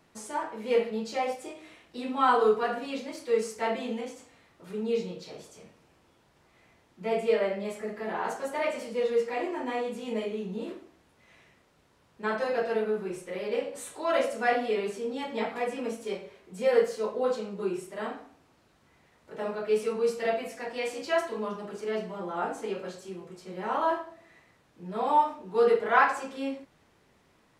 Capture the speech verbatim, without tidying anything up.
в верхней части и малую подвижность, то есть стабильность в нижней части. Доделаем несколько раз. Постарайтесь удерживать колено на единой линии, на той, которую вы выстроили. Скорость варьируйте, нет необходимости делать все очень быстро, потому как если вы будете торопиться, как я сейчас, то можно потерять баланс, я почти его потеряла, но годы практики